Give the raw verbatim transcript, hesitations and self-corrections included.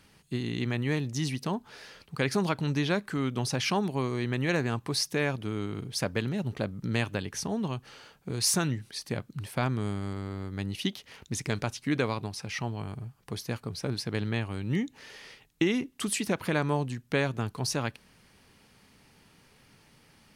et Emmanuel dix-huit ans. Donc Alexandre raconte déjà que dans sa chambre, Emmanuel avait un poster de sa belle-mère, donc la mère d'Alexandre, euh, seins nus. C'était une femme euh, magnifique, mais c'est quand même particulier d'avoir dans sa chambre un poster comme ça de sa belle-mère euh, nue. Et tout de suite après la mort du père d'un cancer